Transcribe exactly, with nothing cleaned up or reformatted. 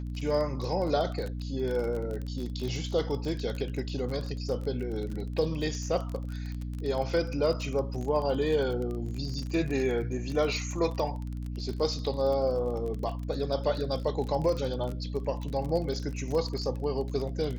tu as un grand lac qui est, euh, qui est, qui est juste à côté, qui est à quelques kilomètres et qui s'appelle le, le Tonlé Sap. Et en fait, là, tu vas pouvoir aller euh, visiter des, des villages flottants. Je sais pas si tu en as... Euh, bah, il n'y en a pas, il y en a pas qu'au Cambodge, hein, il y en a un petit peu partout dans le monde, mais est-ce que tu vois ce que ça pourrait représenter un